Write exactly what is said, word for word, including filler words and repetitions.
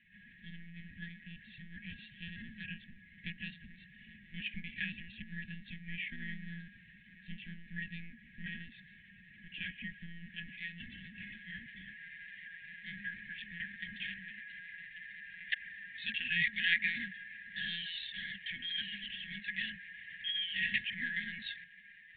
which can be hazardous if you're then wearing some sort of breathing mask, protect your phone and hand it to the So today what I got is uh, two dollars once again. Yeah, two more rounds.